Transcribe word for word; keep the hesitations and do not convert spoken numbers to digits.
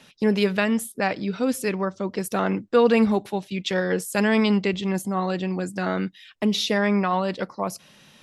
you know, the events that you hosted were focused on building hopeful futures, centering Indigenous knowledge and wisdom, and sharing knowledge across